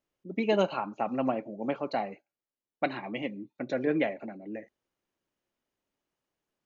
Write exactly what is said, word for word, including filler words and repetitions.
แล้วพี่ก็จะถามซ้ำทำไมผมก็ไม่เข้าใจปัญหาไม่เห็นมันจะเรื่องใหญ่ขนาดนั้นเลย